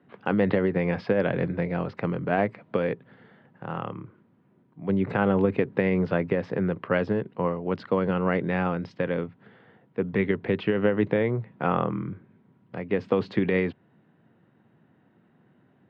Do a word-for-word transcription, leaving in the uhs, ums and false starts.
I meant everything I said. I didn't think I was coming back. But um, when you kind of look at things, I guess, in the present or what's going on right now instead of the bigger picture of everything, um, I guess those two days